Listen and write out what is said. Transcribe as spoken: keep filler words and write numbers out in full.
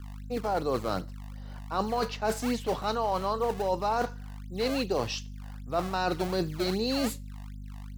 می‌پردازند. اما کسی سخن آنان را باور نمی داشت و مردم ونیز